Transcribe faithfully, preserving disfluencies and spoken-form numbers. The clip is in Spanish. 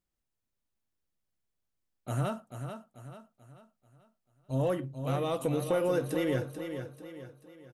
Ajá, ajá, ajá, ajá, ajá, ajá. Oh, va, va, como un juego de trivia.